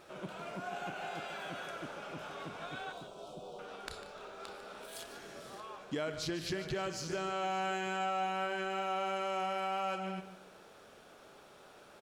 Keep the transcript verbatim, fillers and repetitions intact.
Gerçek kezden